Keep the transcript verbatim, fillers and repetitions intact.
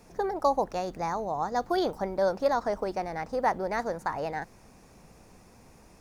คือมันโกหกแกอีกแล้วเหรอแล้วผู้หญิงคนเดิมที่เราเคยคุยกันนะที่แบบดูน่าสงสัยนะ